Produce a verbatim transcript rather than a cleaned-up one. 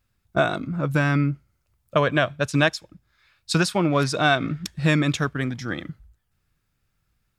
um, of them. Oh, wait, no, that's the next one. So this one was um, him interpreting the dream.